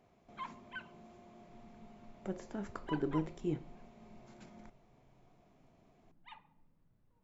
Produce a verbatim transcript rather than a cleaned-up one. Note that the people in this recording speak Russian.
подставка под ободки